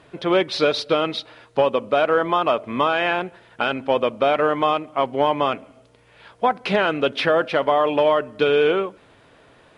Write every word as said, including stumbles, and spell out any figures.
into existence for the betterment of man and for the betterment of woman. What can the church of our Lord do?